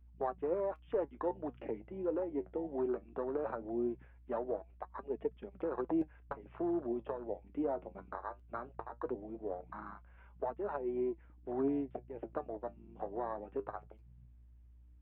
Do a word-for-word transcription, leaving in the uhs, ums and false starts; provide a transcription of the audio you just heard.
或者即係如果末期啲嘅咧，亦都會令到咧係會有黃疸嘅跡象，即係佢啲皮膚會再黃啲啊，同埋眼眼白嗰度會黃啊，或者係會食嘢食得冇咁好啊，或者大便